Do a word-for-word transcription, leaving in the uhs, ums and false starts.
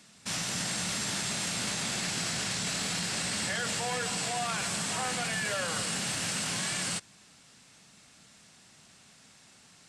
Air Force One, Terminator.